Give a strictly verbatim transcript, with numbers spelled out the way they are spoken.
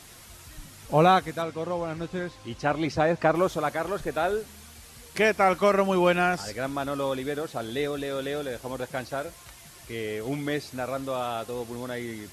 Hola, ¿qué tal, Corro? Buenas noches. Y Charly Sáez, Carlos. Hola, Carlos, ¿qué tal? ¿Qué tal, Corro? Muy buenas. Al gran Manolo Oliveros, al Leo, Leo, Leo, le dejamos descansar, que un mes narrando a todo pulmón ahí